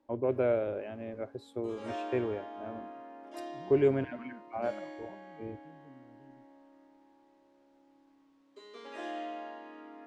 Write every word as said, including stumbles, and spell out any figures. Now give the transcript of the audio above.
الموضوع ده يعني باحسّه مش حلو يعني فاهم، كل يومين هيقول لِك تعالَ إيه؟